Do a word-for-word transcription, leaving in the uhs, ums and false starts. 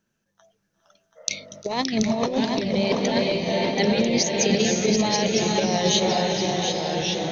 banki nkuru ya leta na minisitiri w imari baje